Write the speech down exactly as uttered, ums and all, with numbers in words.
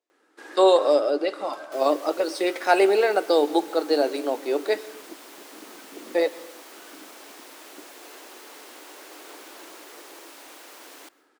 तो देखो अगर सीट खाली मिले ना तो बुक कर देना तीनों की। ओके फिर